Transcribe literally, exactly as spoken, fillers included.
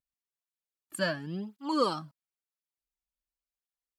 怎么